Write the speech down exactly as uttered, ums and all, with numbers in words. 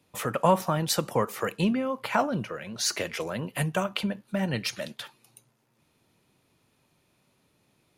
offered offline support for email, calendaring, scheduling, and document management.